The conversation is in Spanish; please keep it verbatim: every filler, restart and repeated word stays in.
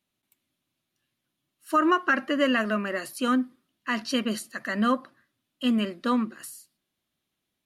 Forma parte de la aglomeración Alchevsk-Stakhanov, en el Donbass.